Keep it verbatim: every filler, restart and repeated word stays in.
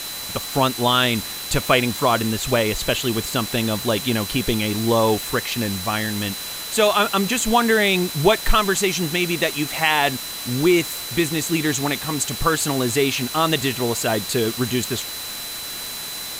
the front line to fighting fraud in this way, especially with something of like, you know, keeping a low friction environment. So I'm just wondering what conversations maybe that you've had with business leaders when it comes to personalization on the digital side to reduce this.